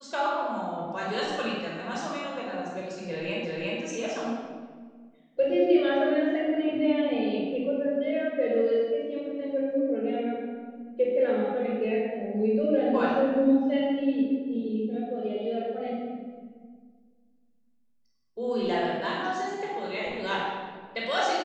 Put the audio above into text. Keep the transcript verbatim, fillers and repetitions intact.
buscado como ayudas por internet, más o menos de las de los ingredientes y eso. Pues sí, sí, más o menos tengo una idea de qué cosas lleva, pero es que siempre tengo el mismo problema, que es que la masa me queda como muy dura, ¿Cuál? entonces no sé si, si usted me podría ayudar con eso. Uy, la verdad no sé si te podría ayudar. Te puedo decir